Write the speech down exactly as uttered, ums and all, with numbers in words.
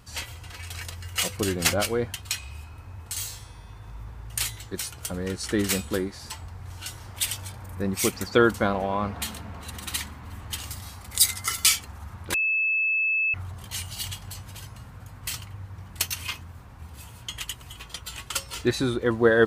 I'll put it in that way. It's, I mean, it stays in place. Then you put the third panel on. This is where